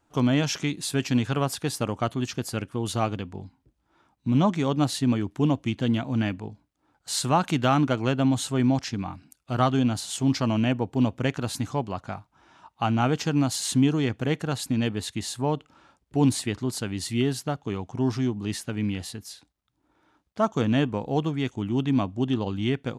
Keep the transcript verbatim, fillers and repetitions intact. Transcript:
Komejaški, svećenik Hrvatske starokatoličke crkve u Zagrebu. Mnogi od nas imaju puno pitanja o nebu. Svaki dan ga gledamo svojim očima, raduje nas sunčano nebo puno prekrasnih oblaka, a navečer nas smiruje prekrasni nebeski svod pun svjetlucavih zvijezda koje okružuju blistavi mjesec. Tako je nebo oduvijek u ljudima budilo lijepe